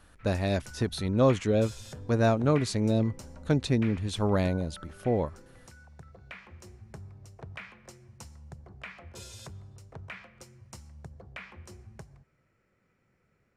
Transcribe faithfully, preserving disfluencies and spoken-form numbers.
The half-tipsy Nozdrev, without noticing them, continued his harangue as before.